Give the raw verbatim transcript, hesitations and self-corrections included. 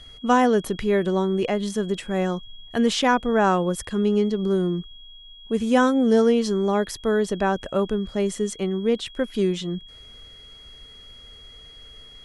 Violets appeared along the edges of the trail, and the chaparral was coming into bloom, with young lilies and larkspurs about the open places in rich profusion.